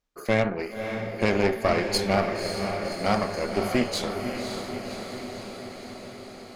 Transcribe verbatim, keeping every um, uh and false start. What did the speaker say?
family. Pele fights Namaka. Namaka defeats her.